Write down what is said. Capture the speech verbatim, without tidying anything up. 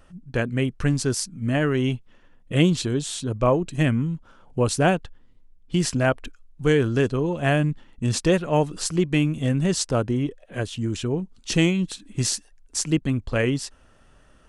that made Princess Mary anxious about him was that he slept very little and, instead of sleeping in his study as usual, changed his sleeping place